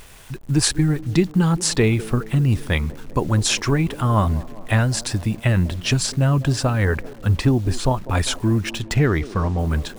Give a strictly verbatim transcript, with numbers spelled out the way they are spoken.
The spirit did not stay for anything, but went straight on, as to the end just now desired, until besought by Scrooge to tarry for a moment.